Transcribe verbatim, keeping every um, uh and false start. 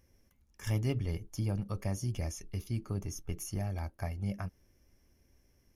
Kredeble tion okazigas efiko de speciala kaj ne antaŭvidita ŝanco.